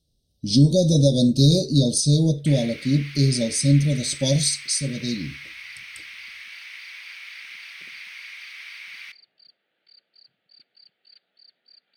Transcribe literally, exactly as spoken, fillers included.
Juga de davanter i el seu actual equip és el Centre d'Esports Sabadell.